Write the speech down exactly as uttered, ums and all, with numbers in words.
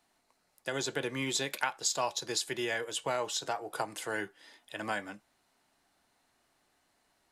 There is a bit of music at the start of this video as well, so that will come through in a moment.